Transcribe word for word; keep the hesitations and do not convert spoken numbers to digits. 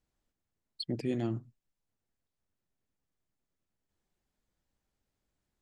स्मृति नाम।